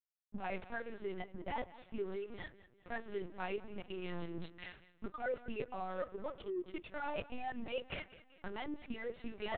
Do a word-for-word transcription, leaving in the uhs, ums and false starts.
Bipartisan debt ceiling. President Biden and McCarthy are looking to try and make amends here to get